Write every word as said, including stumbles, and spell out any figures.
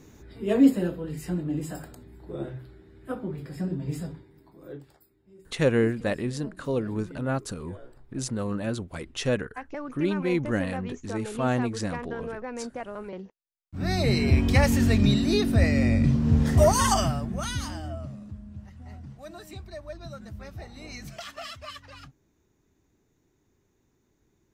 ¿Ya viste la publicación de Melissa? ¿Cuál? La publicación de Melissa. ¿Cuál? Cheddar that isn't colored with annatto is known as white cheddar. Green Bay brand is a fine example of it. Hey, ¿qué haces en mi life? ¡Oh, wow! Uno siempre vuelve donde fue feliz.